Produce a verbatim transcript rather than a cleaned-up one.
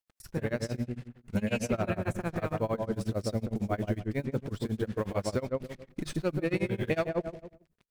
cresce, nessa atual administração com mais de oitenta por cento de aprovação. Isso também é algo